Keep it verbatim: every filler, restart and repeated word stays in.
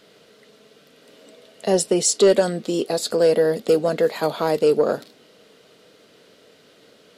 As they stood on the escalator, they wondered how high they were.